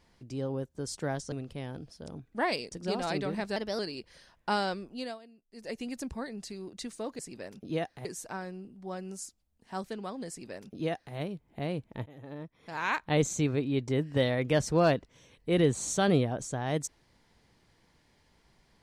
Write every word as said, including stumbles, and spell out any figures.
deal with the stress anyone can. So right, it's exhausting, you know, I don't dude. have that ability. Um, you know, and it, I think it's important to to focus even yeah on one's health and wellness even. Yeah. Hey, hey. ah. I see what you did there. Guess what? It is sunny outside.